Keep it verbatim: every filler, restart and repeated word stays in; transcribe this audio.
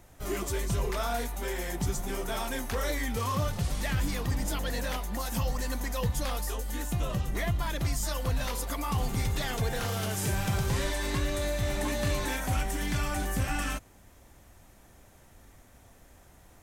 He'll change your life, man. Just kneel down and pray, Lord. Down here, we be chopping it up. Mud hole in the big old trucks. Don't get stuck. Everybody be showing love, so come on, get down with us. Yeah, yeah. We keep that country on the time.